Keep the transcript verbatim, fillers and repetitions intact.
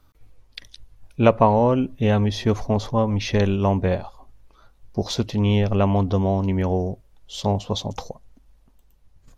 La parole est à Monsieur François-Michel Lambert, pour soutenir l'amendement numéro cent soixante-trois.